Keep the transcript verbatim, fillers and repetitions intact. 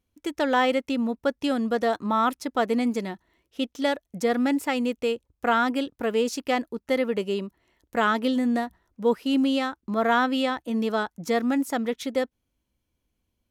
ആയിരത്തിതൊള്ളായിരത്തിമുപ്പത്തിയൊൻപത് March പതിനഞ്ചിന് Hitler German സൈന്യത്തെ പ്രാഗിൽ പ്രവേശിക്കാൻ ഉത്തരവിടുകയും പ്രാഗിൽ നിന്ന് ബൊഹീമിയ, മൊറാവിയ എന്നിവ ജർമ്മൻ സംരക്ഷിത